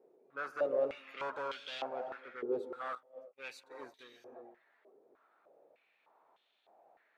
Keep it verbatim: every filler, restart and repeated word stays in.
Less than one kilometer diameter to the west-northwest is the